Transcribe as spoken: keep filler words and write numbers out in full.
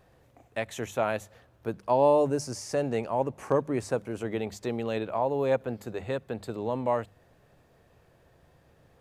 exercise, but all this is sending, all the proprioceptors are getting stimulated all the way up into the hip and to the lumbar